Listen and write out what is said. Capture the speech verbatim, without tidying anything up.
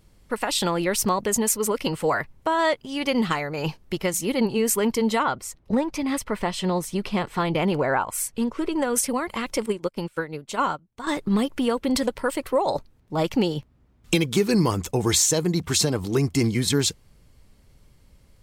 Professional your small business was looking for. But you didn't hire me because you didn't use LinkedIn Jobs. LinkedIn has professionals you can't find anywhere else, including those who aren't actively looking for a new job, but might be open to the perfect role, like me. In a given month, over seventy percent of LinkedIn users